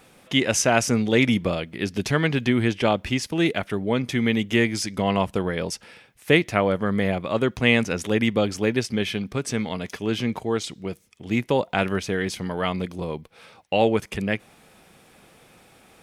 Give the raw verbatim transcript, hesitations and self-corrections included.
Assassin Ladybug is determined to do his job peacefully after one too many gigs gone off the rails. Fate, however, may have other plans as Ladybug's latest mission puts him on a collision course with lethal adversaries from around the globe, all with connect.